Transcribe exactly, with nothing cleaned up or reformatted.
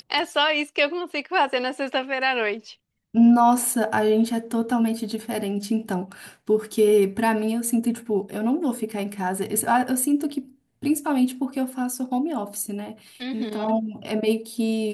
É só isso que eu consigo fazer na sexta-feira à noite. Nossa, a gente é totalmente diferente, então. Porque, pra mim, eu sinto, tipo, eu não vou ficar em casa. Eu, ah, eu sinto que, principalmente porque eu faço home office, né? Uhum. Então, é meio que